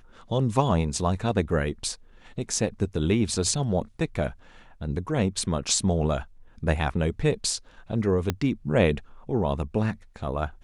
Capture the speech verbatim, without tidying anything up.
on vines like other grapes, except that the leaves are somewhat thicker and the grapes much smaller. They have no pips and are of a deep red or rather black color.